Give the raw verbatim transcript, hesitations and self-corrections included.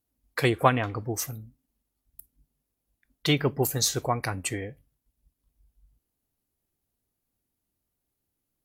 可以观两个部分。第一个部分是观感觉，